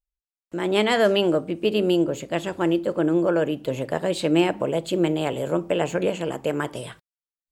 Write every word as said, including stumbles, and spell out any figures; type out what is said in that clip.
Mañana domingo, pipirimingo, se casa Juanito con un golorito, se caga y se mea por la chimenea, le rompe las ollas a la tía Matea.